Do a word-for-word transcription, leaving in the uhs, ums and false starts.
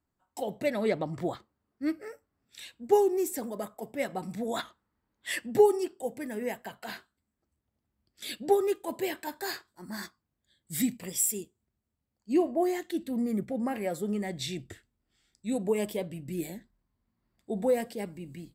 Kope na oya bambua. Mm-hmm. Boni sangwa ba kope ya bambua. Boni kope na yo ya kaka. Boni kope ya kaka. Mama, vie pressée. Yo boya ki tunini po mari azongi na jeep. Yo boya ki ya bibi, hein? O boya ki ya bibi.